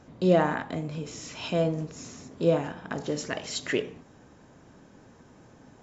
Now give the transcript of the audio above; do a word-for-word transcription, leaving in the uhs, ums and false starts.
ya and his hands ya are just like straight